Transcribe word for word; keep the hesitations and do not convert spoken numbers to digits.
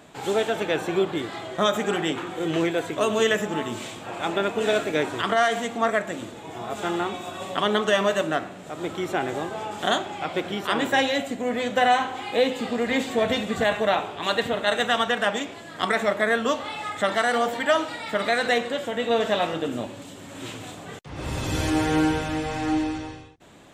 যোগাইতে আছে সিকিউরিটি? হ্যাঁ সিকিউরিটি, ওই মহিলা সিকিউরিটি। ওই মহিলা সিকিউরিটি। আপনারা কোন জায়গা থেকে আইছেন? আমরা আইছি কুমারঘাট থেকে। আপনার নাম? আমার নাম তো আহমেদ আপনার। আপনি কি চান এখন? হ্যাঁ আপনি কি? আমি চাই এই সিকিউরিটির দ্বারা এই সিকিউরিটির সঠিক বিচার করা। আমাদের সরকারের কাছে আমাদের দাবি, আমরা সরকারের লোক, সরকারের হসপিটাল, সরকারের দায়িত্ব সঠিকভাবে চালানোর জন্য।